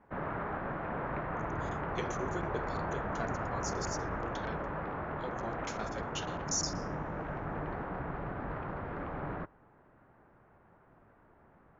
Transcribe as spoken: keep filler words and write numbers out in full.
Improving the public transport system would help avoid traffic jams.